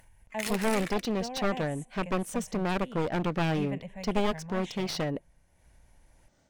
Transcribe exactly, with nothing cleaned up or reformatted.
For her, Indigenous children have been systematically undervalued to the exploitation